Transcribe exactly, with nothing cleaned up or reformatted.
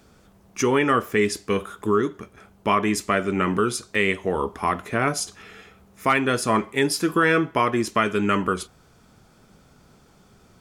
Join our Facebook group, Bodies by the Numbers, a horror podcast. Find us on Instagram, Bodies by the Numbers.